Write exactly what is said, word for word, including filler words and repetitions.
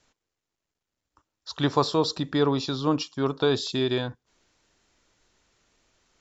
склифосовский первый сезон четвертая серия